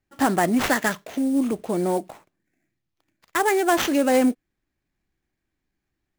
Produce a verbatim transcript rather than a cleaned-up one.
phambanisa kakhulu khonokho abanye basuke baye